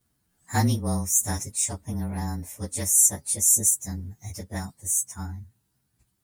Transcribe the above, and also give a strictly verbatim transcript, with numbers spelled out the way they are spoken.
Honeywell started shopping around for just such a system at about this time.